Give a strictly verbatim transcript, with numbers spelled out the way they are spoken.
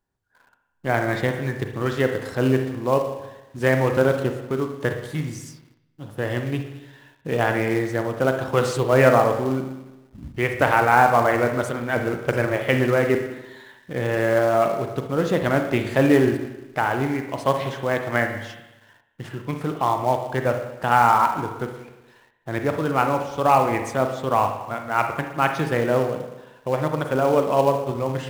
يعني انا شايف ان التكنولوجيا بتخلي الطلاب زي ما قلت لك يفقدوا التركيز. فاهمني؟ يعني زي ما قلت لك اخويا الصغير على طول بيفتح العاب على ايباد مثلا قبل بدل ما يحل الواجب. آه، والتكنولوجيا كمان بيخلي التعليم يبقى سطحي شويه كمان، مش مش بيكون في الاعماق كده بتاع عقل الطفل. يعني بياخد المعلومه بسرعه وينساها بسرعه، ما ما ما عادش زي الاول. هو احنا كنا في الاول اه برضه اللي هو مش